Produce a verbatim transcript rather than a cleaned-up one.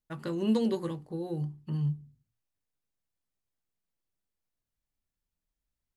약간 운동도 그렇고, 음.